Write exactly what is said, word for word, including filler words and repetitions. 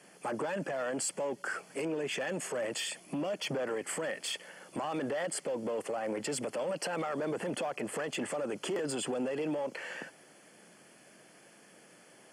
My grandparents spoke English and French, much better at French. Mom and Dad spoke both languages, but the only time I remember them talking French in front of the kids was when they didn't want